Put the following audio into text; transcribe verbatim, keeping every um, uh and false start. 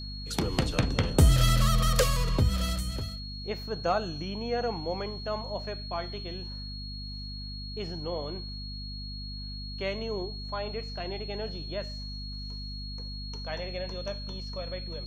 इसमें मचाते हैं। If the linear momentum of a particle is known, can you find its kinetic energy? Yes, kinetic energy होता है p square by to m.